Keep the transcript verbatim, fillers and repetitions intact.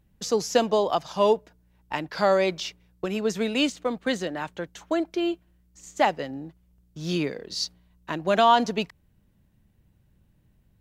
symbol of hope and courage when he was released from prison after twenty-seven years and went on to be